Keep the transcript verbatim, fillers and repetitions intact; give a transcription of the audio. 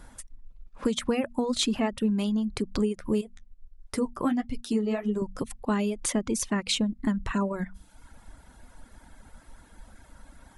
which were all she had remaining to plead with, took on a peculiar look of quiet satisfaction and power.